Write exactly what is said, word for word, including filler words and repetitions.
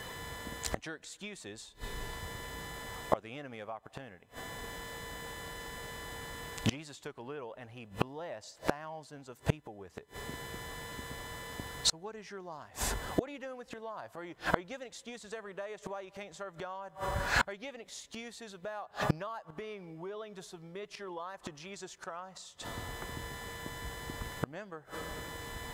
And your excuses are the enemy of opportunity. Jesus took a little and He blessed thousands of people with it. So what is your life? What are you doing with your life? Are you, are you giving excuses every day as to why you can't serve God? Are you giving excuses about not being willing to submit your life to Jesus Christ? Remember,